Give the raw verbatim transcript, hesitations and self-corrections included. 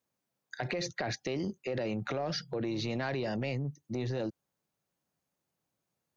Aquest castell era inclòs originàriament dins del terme municipal de Castellnou.